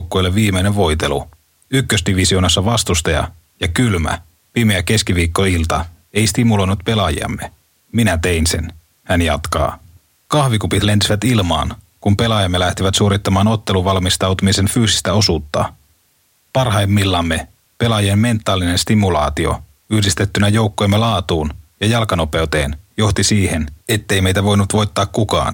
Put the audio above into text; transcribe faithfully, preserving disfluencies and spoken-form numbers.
joukkueelle viimeinen voitelu. Ykkösdivisioonassa vastustaja ja kylmä, pimeä keskiviikkoilta ei stimuloinut pelaajiamme. Minä tein sen, hän jatkaa. Kahvikupit lensivät ilmaan, kun pelaajamme lähtivät suorittamaan otteluvalmistautumisen fyysistä osuutta. Parhaimmillamme pelaajien mentaalinen stimulaatio yhdistettynä joukkoemme laatuun ja jalkanopeuteen johti siihen, ettei meitä voinut voittaa kukaan.